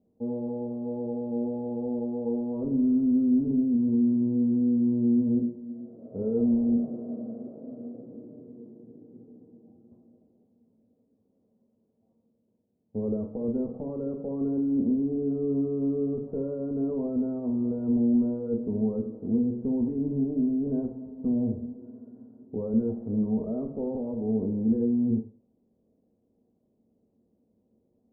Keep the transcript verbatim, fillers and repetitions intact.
ولقد خلقنا الإنسان ونعلم ما توسوس به نفسه ونحن أقرب إليه